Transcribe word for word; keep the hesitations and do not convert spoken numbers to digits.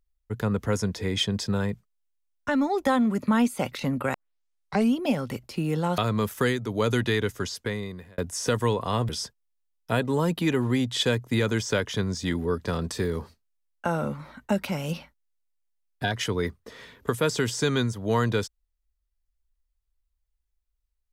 Work on the presentation tonight? I'm all done with my section, Greg. I emailed it to you last... I'm afraid the weather data for Spain had several obs. I'd like you to recheck the other sections you worked on, too. Oh, okay. Actually, Professor Simmons warned us